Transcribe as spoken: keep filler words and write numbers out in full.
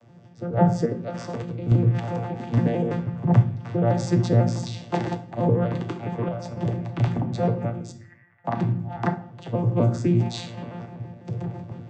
So I suggest so I suggest already for something twelve bucks each.